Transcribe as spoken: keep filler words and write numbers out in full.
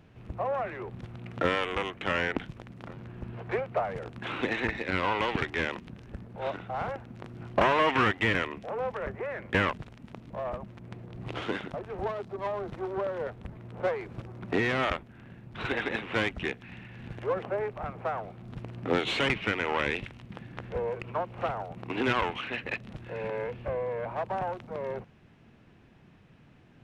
How are you? Uh, a little tired. Still tired? All over again. Well, huh? All over again. All over again? Yeah. Uh, I just wanted to know if you were safe. Yeah. Thank you. You're safe and sound. Uh, safe anyway. Uh, not sound. No. uh, uh, how about... Uh,